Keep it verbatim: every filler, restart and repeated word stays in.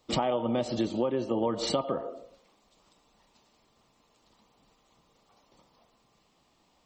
The title of the message is, What is the Lord's Supper?